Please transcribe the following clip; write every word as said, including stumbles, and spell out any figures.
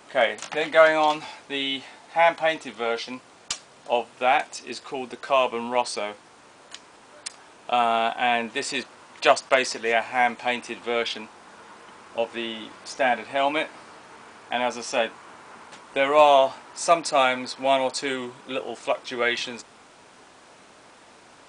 Okay, then going on, the hand painted version of that is called the Carbon Rosso, uh, and this is just basically a hand painted version of the standard helmet. And as I said, there are sometimes one or two little fluctuations.